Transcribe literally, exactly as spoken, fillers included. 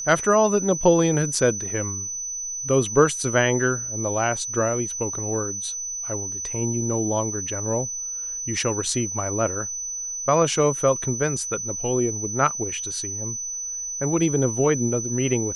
After all that Napoleon had said to him, those bursts of anger and the last dryly spoken words, "I will detain you no longer, General. You shall receive my letter," Balashëv felt convinced that Napoleon would not wish to see him, and would even avoid another meeting with